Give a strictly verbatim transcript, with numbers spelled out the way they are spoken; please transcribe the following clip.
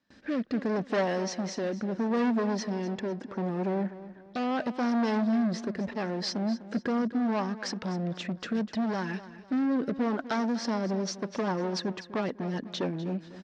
"Practical affairs," he said, with a wave of his hand toward the promoter, "are, if I may use the comparison, the garden walks upon which we tread through life, feeling upon either side of us the flowers which brighten that journey.